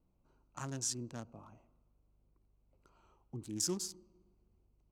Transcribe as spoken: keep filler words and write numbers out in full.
Alle sind dabei. Und Jesus,